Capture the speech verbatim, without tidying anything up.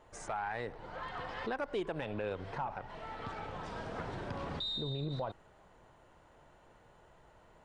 ซ้ายแล้วก็ตีตำแหน่งเดิมครับลูกนี้บอล